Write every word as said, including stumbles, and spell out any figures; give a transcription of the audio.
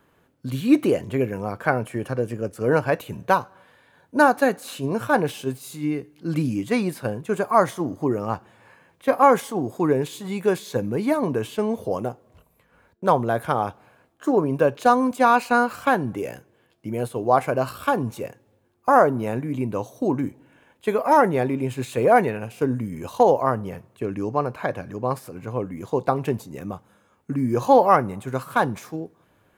李典这个人啊，看上去他的这个责任还挺大。那在秦汉的时期，李这一层就这二十五户人啊，这二十五户人是一个什么样的生活呢？那我们来看啊，著名的张家山汉典里面所挖出来的汉简二年律令的户律，这个二年律令是谁二年呢？是吕后二年，就刘邦的太太，刘邦死了之后，吕后当政几年嘛？吕后二年就是汉初。